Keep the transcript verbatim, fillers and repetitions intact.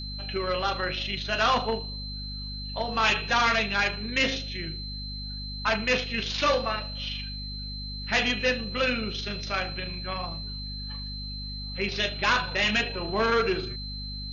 to her lover, she said, oh, oh, my darling, I've missed you. I've missed you so much. Have you been blue since I've been gone? He said, God damn it, the word is